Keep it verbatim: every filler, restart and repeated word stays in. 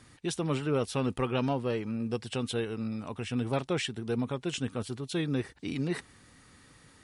Jest to możliwe od strony programowej dotyczącej określonych wartości, tych demokratycznych, konstytucyjnych i innych.